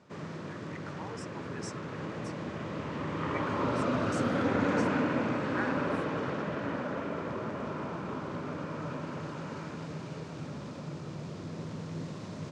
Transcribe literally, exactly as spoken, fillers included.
Because of this ability, because of this ability that we have,